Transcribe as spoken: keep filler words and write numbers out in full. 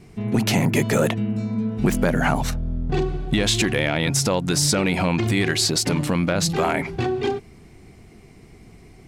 we can get good with BetterHealth. Yesterday, I installed this Sony home theater system from Best Buy.